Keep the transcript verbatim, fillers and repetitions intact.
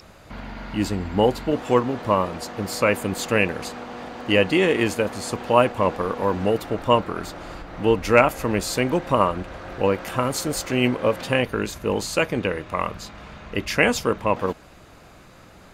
using multiple portable ponds and siphon strainers. The idea is that the supply pumper, or multiple pumpers, will draft from a single pond while a constant stream of tankers fills secondary ponds. A transfer pumper